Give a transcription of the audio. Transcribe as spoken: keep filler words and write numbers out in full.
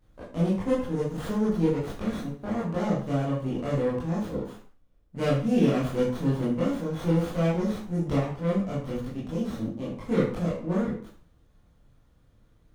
and equipped with a facility of expression far above that of the other apostles. Now he, as their chosen vessel, should establish the doctrine of justification in clear-cut words.